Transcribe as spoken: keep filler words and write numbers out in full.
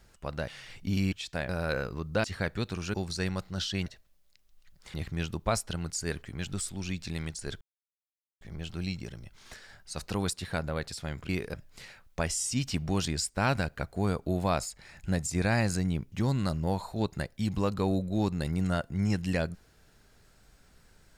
впадать. И читая, вот да, стиха Петр уже о взаимоотношениях между пастором и церковью, между служителями церкви, между лидерами. Со второго стиха давайте с вами. «Пасите Божье стадо, какое у вас, надзирая за ним денно, но охотно и благоугодно, не, на, не для